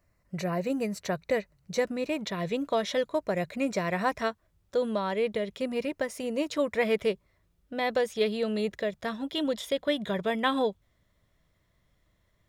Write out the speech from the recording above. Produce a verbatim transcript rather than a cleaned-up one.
Driving instructor जब मेरे driving कौशल को परखने जा रहा था तो मारे डर के मेरे पसीने छूट रहे थे। मैं बस यही उम्मीद करता हूँ कि मुझसे कोई गड़बड़ न हो।